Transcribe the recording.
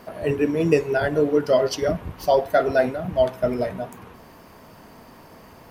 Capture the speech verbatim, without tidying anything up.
and remained inland over Georgia, South Carolina, North Carolina.